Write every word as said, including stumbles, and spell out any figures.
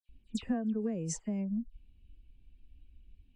He turned away, saying,